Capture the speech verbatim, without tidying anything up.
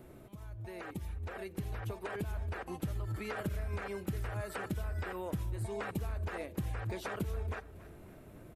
Derritiendo chocolate, escuchando Pierre Remy, un queso de esos taquebos, desubicate, que yo